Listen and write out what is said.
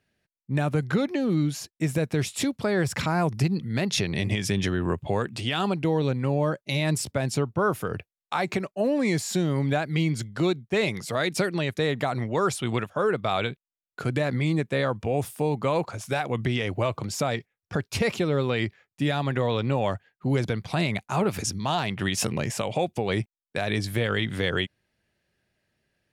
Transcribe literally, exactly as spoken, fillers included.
Now, the good news is that there's two players Kyle didn't mention in his injury report, Deommodore Lenoir and Spencer Burford. I can only assume that means good things, right? Certainly if they had gotten worse, we would have heard about it. Could that mean that they are both full go? Because that would be a welcome sight, particularly Deommodore Lenoir, who has been playing out of his mind recently. So hopefully that is very, very